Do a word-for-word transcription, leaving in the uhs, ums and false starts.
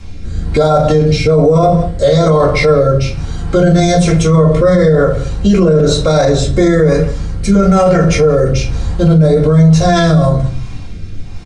God didn't show up at our church, but in answer to our prayer, He led us by His Spirit to another church in a neighboring town.